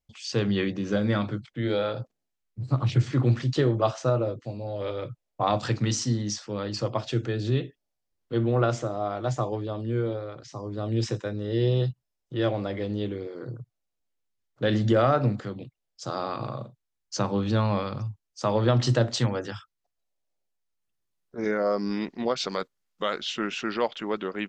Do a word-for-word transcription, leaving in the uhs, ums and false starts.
Tu sais, mais il y a eu des années un peu plus, euh, un peu plus compliquées au Barça là, pendant, euh, enfin, après que Messi il soit, il soit parti au P S G. Mais bon, là, ça, là, ça revient mieux, euh, ça revient mieux cette année. Hier, on a gagné le, la Liga, donc euh, bon, ça, ça revient, euh, ça revient petit à petit, on va dire. Et euh, moi, ça m'a, bah, ce, ce genre, tu vois, de, ri-